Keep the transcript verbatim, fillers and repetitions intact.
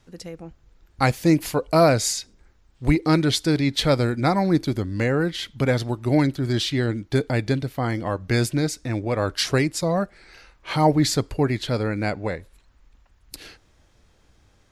the table. I think for us, we understood each other not only through the marriage, but as we're going through this year and d- identifying our business and what our traits are, how we support each other in that way.